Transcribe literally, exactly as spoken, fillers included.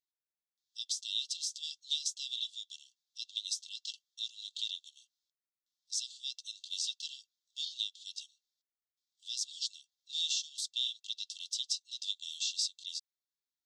Обстоятельства не оставили выбора. Администратор Ирма Керибами. Захват инквизитора был необходим. Возможно, мы еще успеем предотвратить надвигающийся кризис.